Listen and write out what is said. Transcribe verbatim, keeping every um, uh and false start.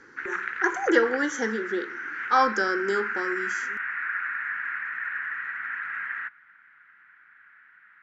I think they always have it red. All the nail polish.